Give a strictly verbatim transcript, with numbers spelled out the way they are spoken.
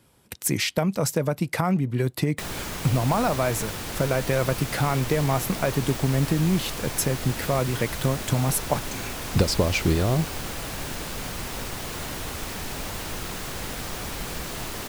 Sie stammt aus der Vatikanbibliothek und normalerweise verleiht der Vatikan dermaßen alte Dokumente nicht, erzählt Miqua-Direktor Thomas Otten. Das war schwer.